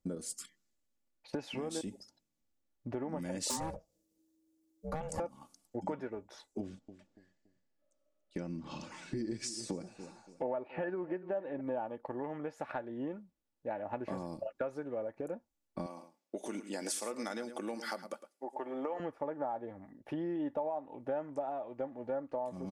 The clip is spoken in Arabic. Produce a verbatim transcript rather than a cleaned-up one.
لا يا اسطى. سيس ماشي رولينز، درو ماشي. ماكنتاير، كونسب، وكودي رودز. أوه. يا نهار اسود. هو الحلو جدا ان يعني كلهم لسه حاليين، يعني محدش اه معتزل ولا كده، اه وكل يعني اتفرجنا عليهم كلهم حبة. وكلهم اتفرجنا عليهم. في طبعا قدام بقى قدام قدام طبعا اه